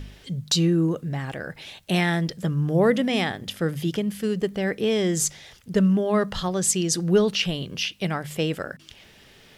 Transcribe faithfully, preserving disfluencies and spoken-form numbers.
do matter. And the more demand for vegan food that there is, the more policies will change in our favor.